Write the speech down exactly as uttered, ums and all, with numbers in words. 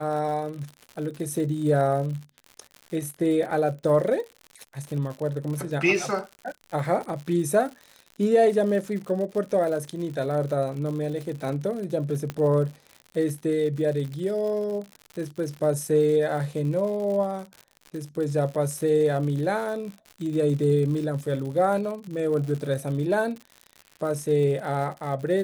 a lo que sería este, a la torre, es que no me acuerdo cómo se llama. Pisa. Ajá, a Pisa. Y de ahí ya me fui como por toda la esquinita, la verdad, no me alejé tanto. Ya empecé por este, Viareggio, después pasé a Genoa, después ya pasé a Milán, y de ahí de Milán fui a Lugano, me volví otra vez a Milán, pasé a, a, Bre